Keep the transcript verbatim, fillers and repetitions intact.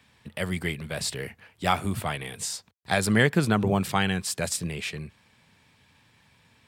Every great investor, Yahoo Finance. As America's number one finance destination,